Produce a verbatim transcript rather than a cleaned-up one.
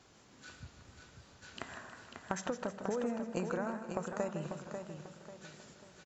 А что такое игра «Повтори»?